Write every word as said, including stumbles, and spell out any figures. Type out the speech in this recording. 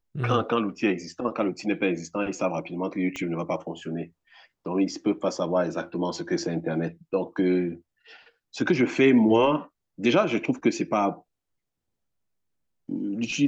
Quand, Mhm. quand l'outil est existant, quand l'outil n'est pas existant, ils savent rapidement que YouTube ne va pas fonctionner. Donc, ils ne peuvent pas savoir exactement ce que c'est Internet. Donc, euh, ce que je fais, moi, déjà, je trouve que c'est pas